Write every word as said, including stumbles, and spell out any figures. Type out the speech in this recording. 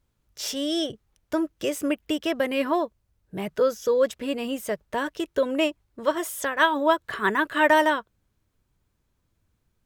छी! तुम किस मिट्टी के बने हो? मैं तो सोच भी नहीं सकता कि तुमने वह सड़ा हुआ खाना खा डाला।